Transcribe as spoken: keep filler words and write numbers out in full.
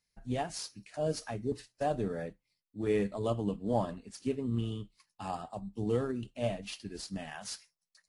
Yes, because I did feather it with a level of one, it's giving me uh, a blurry edge to this mask.